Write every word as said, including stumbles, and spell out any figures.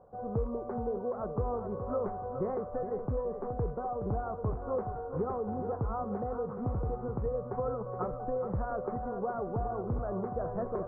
Tout le numéro à Gary Flow. They said the show is all about now for sure. Yo nigga, I'm melody, take a day follow. I'm staying high, sipping wild wild with my nigga head on